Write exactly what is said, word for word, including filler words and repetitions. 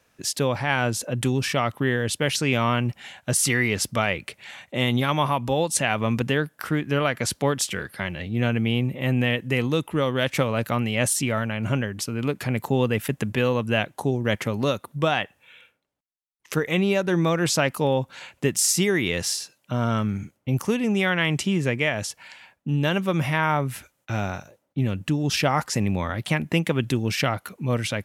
still has a dual shock rear, especially on a serious bike. And Yamaha Bolts have them, but they're cru- they're like a Sportster kind of, you know what I mean? And they they look real retro, like on the S C R nine hundred. So they look kind of cool. They fit the bill of that cool retro look. But for any other motorcycle that's serious, um, including the R nine Ts, I guess, none of them have uh, you know, dual shocks anymore. I can't think of a dual shock motorcycle